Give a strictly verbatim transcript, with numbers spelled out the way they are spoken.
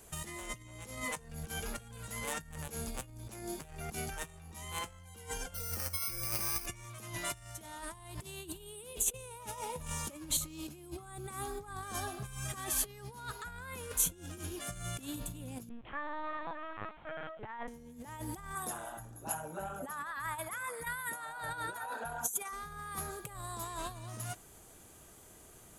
香港。